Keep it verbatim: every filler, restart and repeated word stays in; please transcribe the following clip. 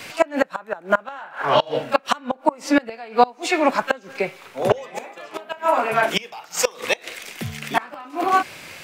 했는데 밥이 왔나 봐. 어. 그러니까 밥 먹고 있으면 내가 이거 후식으로 갖다 줄게. 오, 진짜? 내가 이게 맛있어 근데? 나도 안 먹어.